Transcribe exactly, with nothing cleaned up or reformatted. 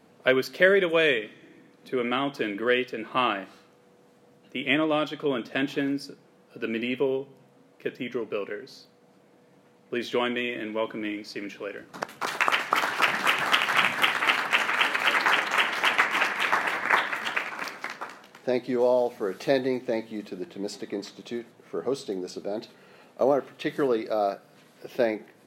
I was carried away to a mountain great and high, the analogical intentions of the medieval cathedral builders. Please join me in welcoming Stephen Schlater. Thank you all for attending. Thank you to the Thomistic Institute for hosting this event. I want to particularly uh, thank